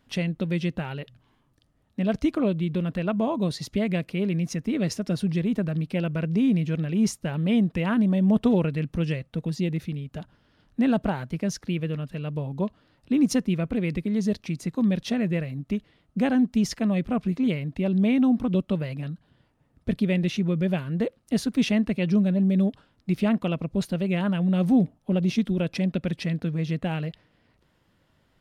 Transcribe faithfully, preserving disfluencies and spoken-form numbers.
cento vegetale. Nell'articolo di Donatella Bogo si spiega che l'iniziativa è stata suggerita da Michela Bardini, giornalista, mente, anima e motore del progetto, così è definita. Nella pratica, scrive Donatella Bogo, l'iniziativa prevede che gli esercizi commerciali aderenti garantiscano ai propri clienti almeno un prodotto vegan. Per chi vende cibo e bevande è sufficiente che aggiunga nel menù di fianco alla proposta vegana una V o la dicitura cento per cento vegetale.